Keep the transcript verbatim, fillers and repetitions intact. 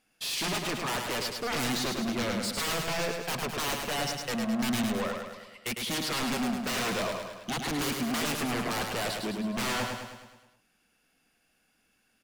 Stream your podcast early so it can be heard on Spotify, Apple Podcasts, and many more. It keeps on getting better though. You can make money from your podcast with no